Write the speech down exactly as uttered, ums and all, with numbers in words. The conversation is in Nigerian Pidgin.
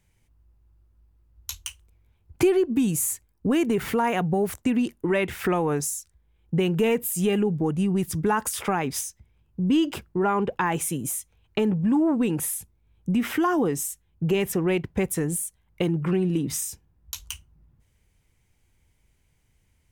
Three bees wey dey fly above three red flowers. Dem get yellow body with black stripes, big round eyes and blue wings. The flowers get red petals and green leaves.